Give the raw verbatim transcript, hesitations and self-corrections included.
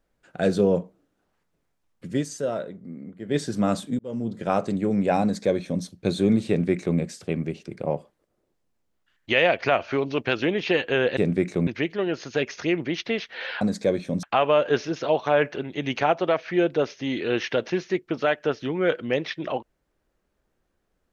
Also gewisser, ein gewisses Maß Übermut, gerade in jungen Jahren, ist, glaube ich, für unsere persönliche Entwicklung extrem wichtig auch. Ja, ja, klar. Für unsere persönliche äh, Die Entwicklung Entwicklung ist es extrem wichtig. ist, glaube ich, für uns. Aber es ist auch halt ein Indikator dafür, dass die äh, Statistik besagt, dass junge Menschen auch